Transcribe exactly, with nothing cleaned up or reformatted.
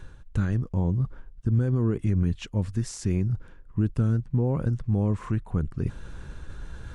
Time on, the memory image of this scene returned more and more frequently.